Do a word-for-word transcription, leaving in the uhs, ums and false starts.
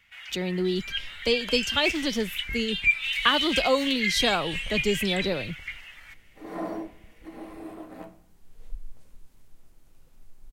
during the week. They they titled it as the adult-only show that Disney are doing.